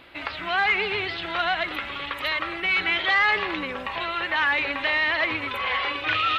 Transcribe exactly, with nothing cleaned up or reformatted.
شوي شوي غني لي غني وخد عيني